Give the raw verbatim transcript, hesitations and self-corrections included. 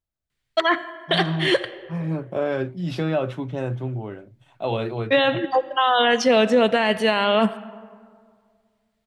哎呀，呃，一生要出片的中国人啊，我我别拍照了，求求大家了。